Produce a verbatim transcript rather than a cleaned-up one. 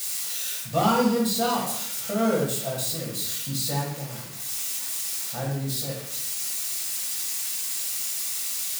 By himself purged our sins. He sat down. How did he sit?